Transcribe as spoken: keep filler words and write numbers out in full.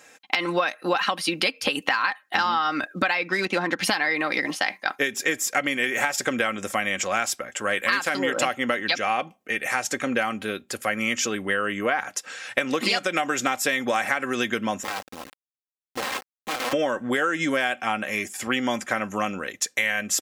and what, what helps you dictate that. Mm-hmm. Um, but I agree with you one hundred percent. I already know what you're going to say. Go. It's, it's, I mean, it has to come down to the financial aspect, right? Anytime Absolutely. You're talking about your yep. job, it has to come down to, to financially, where are you at? And looking yep. at the numbers, not saying, well, I had a really good month. More, where are you at on a three month kind of run rate? And